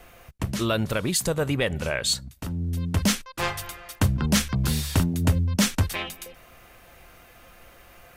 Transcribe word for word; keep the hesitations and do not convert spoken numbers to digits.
L'entrevista de divendres.